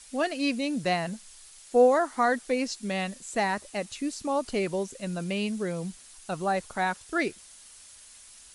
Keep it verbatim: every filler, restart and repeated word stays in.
One evening, then, four hard-faced men sat at two small tables in the main room of Lifecraft three.